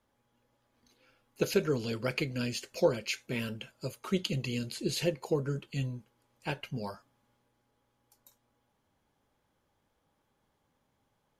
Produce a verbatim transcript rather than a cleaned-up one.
The federally recognized Poarch Band of Creek Indians is headquartered in Atmore.